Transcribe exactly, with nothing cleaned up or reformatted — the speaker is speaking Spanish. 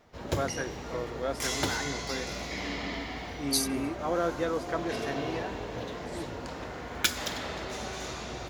Fue hace, fue hace un año, fue. Y sí. Ahora ya los cambios tenía.